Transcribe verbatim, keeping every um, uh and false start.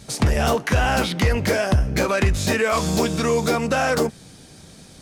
Алкаш Генка говорит: Серег, будь другом, дай руку.